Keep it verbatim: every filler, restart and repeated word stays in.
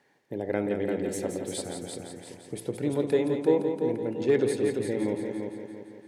nella grande veglia del sabato santo. Questo primo tempo nel Vangelo sentiremo